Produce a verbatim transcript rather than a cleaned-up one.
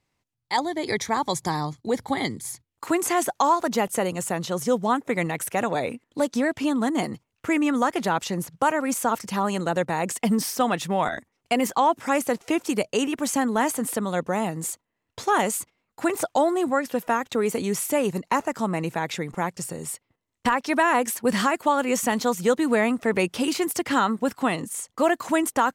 Elevate your travel style with Quince. Quince has all the jet-setting essentials you'll want for your next getaway, like European linen, premium luggage options, buttery soft Italian leather bags, and so much more. And is all priced at fifty to eighty percent less than similar brands. Plus, Quince only works with factories that use safe and ethical manufacturing practices. Pack your bags with high-quality essentials you'll be wearing for vacations to come with Quince. Go to quince dot